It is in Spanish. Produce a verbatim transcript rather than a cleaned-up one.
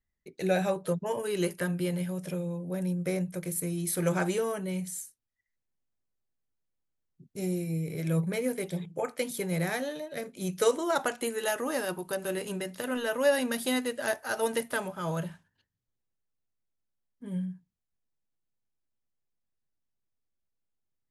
Los automóviles también es otro buen invento que se hizo, los aviones, eh, los medios de transporte en general, eh, y todo a partir de la rueda, porque cuando le inventaron la rueda, imagínate a, a dónde estamos ahora. Mm.